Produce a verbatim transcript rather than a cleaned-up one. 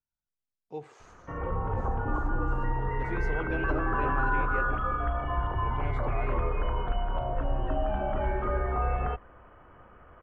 اوف اوف اوف اوف. ده في اصابات جامده قوي في ريال مدريد يا ابني. ربنا يستر علينا.